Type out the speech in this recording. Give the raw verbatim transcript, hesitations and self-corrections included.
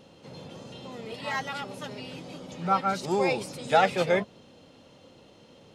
Hiya lang ako sabihin. Bakit? Ooh, Josh, you heard?